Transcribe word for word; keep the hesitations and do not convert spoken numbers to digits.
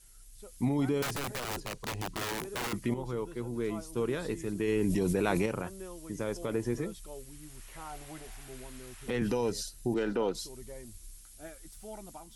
Muy debe ser, o sea, por ejemplo, el último juego que jugué de historia es el del Dios de la Guerra. ¿Y sabes cuál es ese? El dos, jugué el dos.